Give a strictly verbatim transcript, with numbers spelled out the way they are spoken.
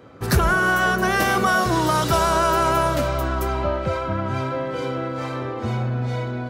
Kanım Allah'a